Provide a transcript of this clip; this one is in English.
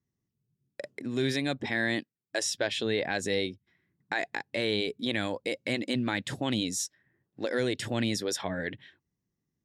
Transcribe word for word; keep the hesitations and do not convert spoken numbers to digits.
losing a parent, especially as a, a, a you know, in, in my twenties, early twenties was hard.